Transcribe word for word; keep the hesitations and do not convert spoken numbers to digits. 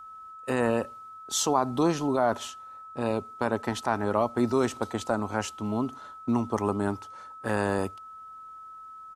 Uh, só há dois lugares uh, para quem está na Europa e dois para quem está no resto do mundo, num Parlamento uh,